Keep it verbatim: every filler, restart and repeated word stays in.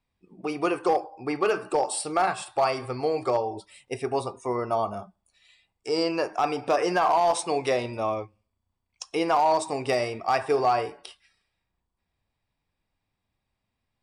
we would have got we would have got smashed by even more goals if it wasn't for Onana. In I mean, but in that Arsenal game though, in the Arsenal game, I feel like